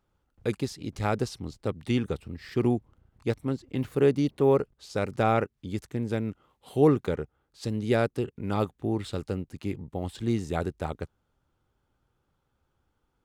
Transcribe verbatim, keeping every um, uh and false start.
أکِس اتحادس منٛز تبدیل گژھُن شروٗع، یَتھ منٛز انفرٲدی طور سردار یِتھ کٔنۍ زن ہولکر، سندھیا تہٕ ناگپور سلطنتٕکہِ بھونسلے زِیٛادٕ طاقت۔